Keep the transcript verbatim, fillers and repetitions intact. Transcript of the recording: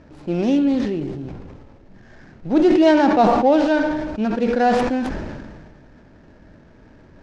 семейной жизни. Будет ли она похожа на прекрасную